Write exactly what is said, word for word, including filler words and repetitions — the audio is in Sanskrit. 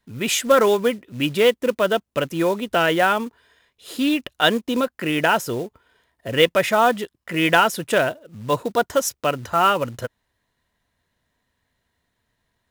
विश्वरोविड् विजेतृपदप्रतियोगितायां हीट् अन्तिमक्रीडासु रेपशाज् क्रीडासु च बहुपथस्पर्धा वर्धते।